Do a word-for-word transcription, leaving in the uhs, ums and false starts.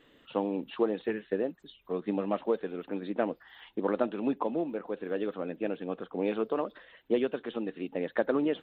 son suelen ser excedentes, producimos más jueces de los que necesitamos y por lo tanto es muy común ver jueces gallegos o valencianos en otras comunidades autónomas, y hay otras que son deficitarias. Cataluña es